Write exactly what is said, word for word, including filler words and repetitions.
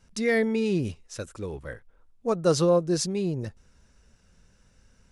"Dear me," said Clover, "what does all this mean?"